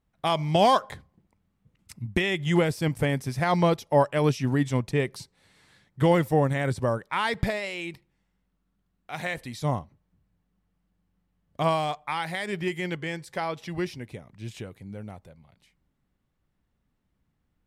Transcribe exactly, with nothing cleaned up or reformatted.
Uh, Mark, big U S M fan, says, how much are L S U regional ticks going for in Hattiesburg? I paid a hefty sum. Uh, I had to dig into Ben's college tuition account. Just joking. They're not that much.